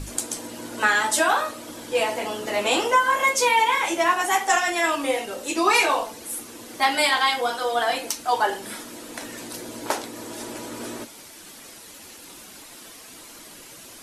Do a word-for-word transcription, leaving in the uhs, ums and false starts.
Macho, llegaste con tremenda borrachera y te vas a pasar toda la mañana durmiendo. ¿Y tu hijo? Está en medio de la calle jugando bola, ¿viste? Oh, calma.